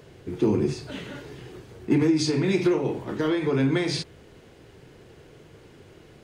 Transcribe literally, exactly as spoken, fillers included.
Lectores. Y me dice, ministro, acá vengo en el mes